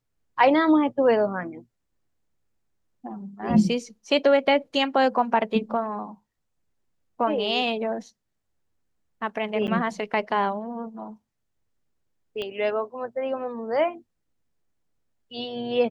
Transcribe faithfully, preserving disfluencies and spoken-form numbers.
Ahí nada más estuve dos años. Ah, sí, sí, sí, tuviste tiempo de compartir con, con Sí, ellos, aprender más sí, acerca de cada uno. sí. Luego, como te digo, me mudé y